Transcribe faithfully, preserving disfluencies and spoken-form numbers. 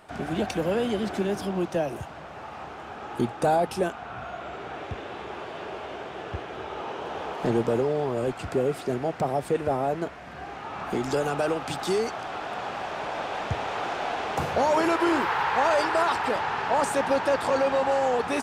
On peut vous dire que le réveil risque d'être brutal. Il tacle. Et le ballon récupéré finalement par Raphaël Varane. Et il donne un ballon piqué. Oh oui, le but! Oh, il marque! Oh, c'est peut-être le moment.